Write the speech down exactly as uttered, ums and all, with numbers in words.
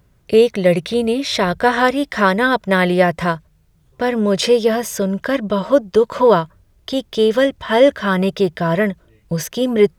एक लड़की ने शाकाहारी खाना अपना लिया था पर मुझे यह सुनकर बहुत दुख हुआ कि केवल फल खाने के कारण उसकी मृत्यु